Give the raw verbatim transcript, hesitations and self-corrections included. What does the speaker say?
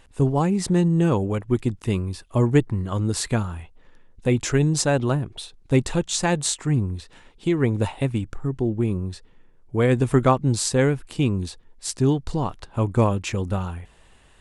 The wise men know what wicked things are written on the sky. They trim sad lamps, they touch sad strings, hearing the heavy purple wings, where the forgotten seraph kings still plot how God shall die.